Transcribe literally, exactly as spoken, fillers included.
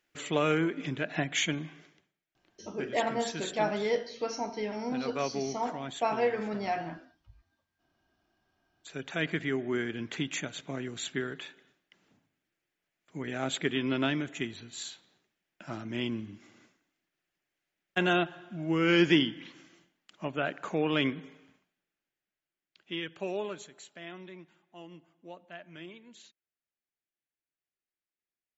flow into action. Rue Ernest Carrier, soixante et onze, six cents, Paray-le-Monial. So take of your word and teach us by your Spirit. For we ask it in the name of Jesus. Amen. Anna worthy of that calling. Here Paul is expounding on what that means.